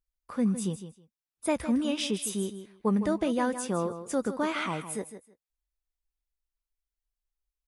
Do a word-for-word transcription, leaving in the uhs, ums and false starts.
困境。在童年时期，我们都被要求做个乖孩子。